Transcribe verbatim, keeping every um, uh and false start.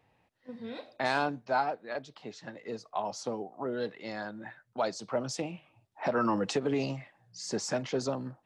Mm-hmm. And that education is also rooted in white supremacy, heteronormativity, ciscentrism,